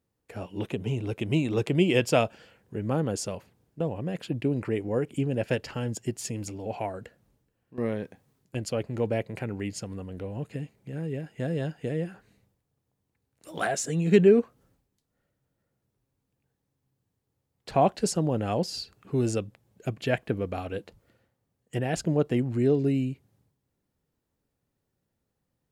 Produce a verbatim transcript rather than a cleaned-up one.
go, look at me, look at me, look at me. It's a uh, remind myself, no, I'm actually doing great work, even if at times it seems a little hard. Right. And so I can go back and kind of read some of them and go, okay, yeah, yeah, yeah, yeah, yeah, yeah. The last thing you can do, talk to someone else who is ob- objective about it and ask them what they really